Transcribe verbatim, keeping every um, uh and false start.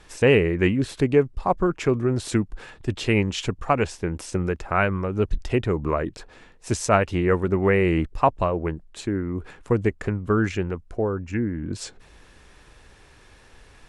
Say they used to give pauper children soup to change to Protestants in the time of the potato blight. Society over the way Papa went to for the conversion of poor Jews.